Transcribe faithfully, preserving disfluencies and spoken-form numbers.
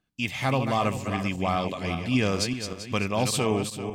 it had a lot of really wild ideas, but it also